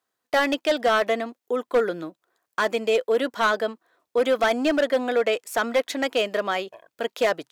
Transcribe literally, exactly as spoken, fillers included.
Botanical ഗാർഡനും ഉൾക്കൊള്ളുന്നു. അതിന്റെ ഒരു ഭാഗം ഒരു വന്യമൃഗങ്ങളുടെ സംരക്ഷണ കേന്ദ്രമായി പ്രഖ്യാപിച്ചു.